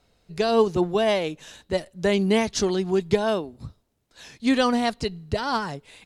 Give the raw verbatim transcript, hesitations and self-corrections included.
go the way that they naturally would go. You don't have to die